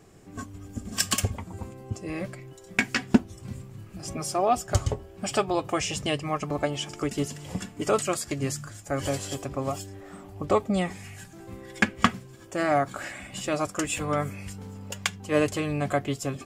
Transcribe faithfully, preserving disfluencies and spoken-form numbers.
Так. У нас на салазках. Ну, чтобы было проще снять, можно было, конечно, открутить и тот жесткий диск. Тогда все это было удобнее. Так, сейчас откручиваю двигательный накопитель.